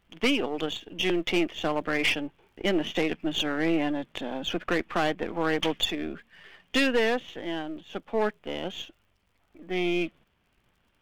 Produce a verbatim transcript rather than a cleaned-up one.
the oldest Juneteenth celebration in the state of Missouri, and it, uh, it's with great pride that we're able to do this and support this. The